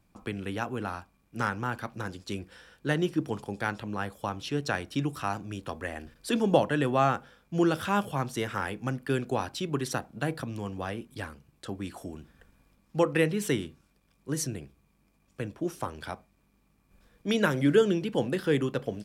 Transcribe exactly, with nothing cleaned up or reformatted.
เป็นระยะเวลานานมากครับนานจริงๆและนี่คือผลของการทำลายความเชื่อใจที่ลูกค้ามีต่อแบรนด์ซึ่งผมบอกได้เลยว่ามูลค่าความเสียหายมันเกินกว่าที่บริษัทได้คำนวณไว้อย่างทวีคูณบทเรียนที่สี่ listening เป็นผู้ฟังครับมีหนังอยู่เรื่องนึงที่ผมได้เคยดูแต่ผม